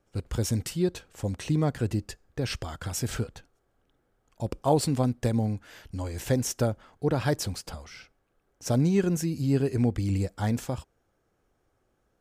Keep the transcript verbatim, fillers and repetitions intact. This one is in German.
wird präsentiert vom Klimakredit der Sparkasse Fürth. Ob Außenwanddämmung, neue Fenster oder Heizungstausch. Sanieren Sie Ihre Immobilie einfach